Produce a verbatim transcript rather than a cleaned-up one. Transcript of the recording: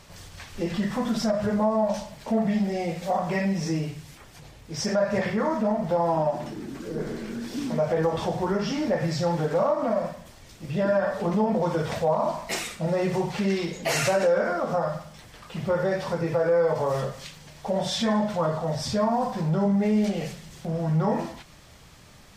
et qu'il faut tout simplement combiner, organiser. Et ces matériaux, donc, dans euh, ce qu'on appelle l'anthropologie, la vision de l'homme, eh bien, au nombre de trois, on a évoqué les valeurs, qui peuvent être des valeurs euh, conscientes ou inconscientes, nommées ou non.